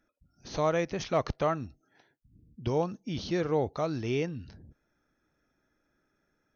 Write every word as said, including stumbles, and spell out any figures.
Sa dei til slakteren, da han ikkje råka len.